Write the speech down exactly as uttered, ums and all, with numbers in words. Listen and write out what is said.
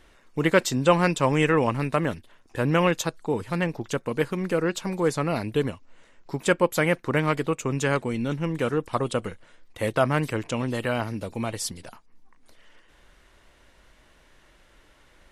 우리가 진정한 정의를 원한다면 변명을 찾고 현행 국제법의 흠결을 참고해서는 안 되며 국제법상에 불행하게도 존재하고 있는 흠결을 바로잡을 대담한 결정을 내려야 한다고 말했습니다.